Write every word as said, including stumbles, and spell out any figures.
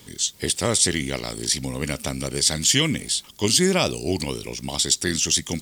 Esta sería la decimonovena tanda de sanciones, considerado uno de los más extensos y complejos